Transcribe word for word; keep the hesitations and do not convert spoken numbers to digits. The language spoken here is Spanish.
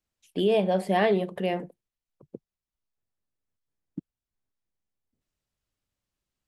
diez doce años, creo.